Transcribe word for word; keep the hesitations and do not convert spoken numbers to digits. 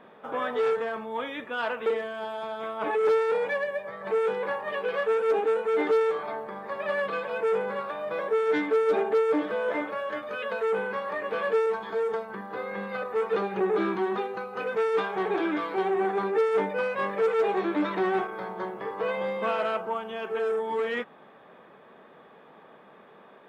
con gì để mũi cả địa para ponerte muy